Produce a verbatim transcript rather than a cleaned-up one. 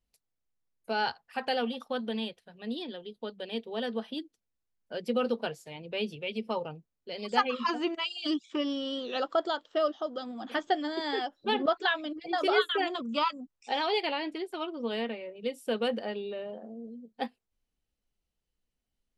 فحتى لو ليه اخوات بنات، فاهماني؟ لو ليه اخوات بنات وولد وحيد، آه، دي برضو كارثه يعني. بعيدي بعيدي فورا، لان ده حاسه ان هيبقى. حظي منيل في العلاقات العاطفيه والحب عموما. حاسه ان انا برضه بطلع من هنا انت بقع لسه، هنا بجد. انا هقول لك على حاجه، انت لسه برضه صغيره يعني، لسه بادئه ال-